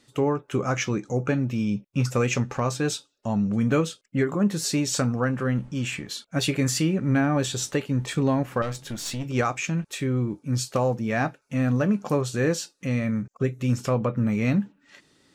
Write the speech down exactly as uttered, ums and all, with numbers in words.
store to actually open the installation process on Windows, you're going to see some rendering issues. As you can see, now it's just taking too long for us to see the option to install the app. And let me close this and click the install button again.